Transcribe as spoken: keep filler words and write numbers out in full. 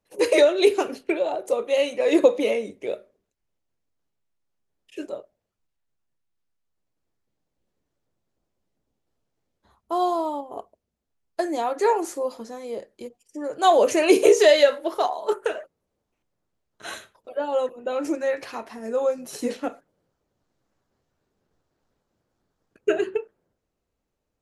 没有两个，左边一个，右边一个。是的。哦，那你要这样说，好像也也是。那我生理学也不好，回到了我们当初那个卡牌的问题了。